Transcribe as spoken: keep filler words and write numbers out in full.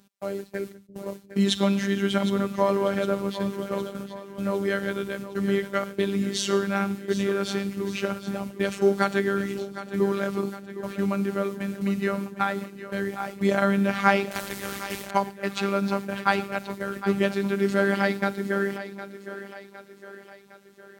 These countries which I'm going to call were ahead of us in two thousand. Now we are ahead of them. Jamaica, Belize, Suriname, Grenada, Saint Lucia. There are four categories. Low level of human development, medium, high, very high. We are in the high category, top echelons of the high category. To get into the very high category, high category, high category, high category.